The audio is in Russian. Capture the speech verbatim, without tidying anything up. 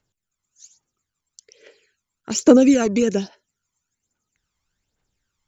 Останови обеда!